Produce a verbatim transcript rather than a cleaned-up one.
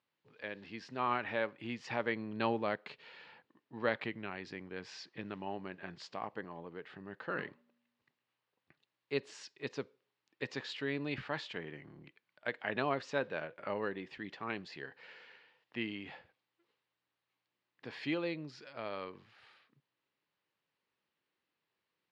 and he's not have he's having no luck recognizing this in the moment and stopping all of it from occurring. It's it's a it's extremely frustrating. I, I know I've said that already three times here. The the feelings of